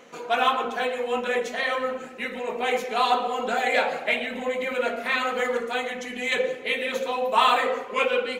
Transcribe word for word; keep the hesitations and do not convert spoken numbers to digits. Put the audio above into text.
But I'm going to tell you one day, children, you're going to face God one day, and you're going to give an account of everything that you did in this whole body, whether it be